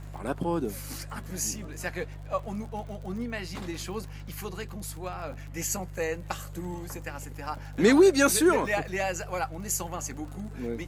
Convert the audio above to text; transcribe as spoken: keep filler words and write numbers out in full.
par la prod. Pff, impossible. C'est-à-dire qu'on on, on, on imagine des choses, il faudrait qu'on soit des centaines partout, et cetera et cetera. Mais non, oui, bien les, sûr les, les, les hasards, voilà, on est cent vingt, c'est beaucoup, ouais. mais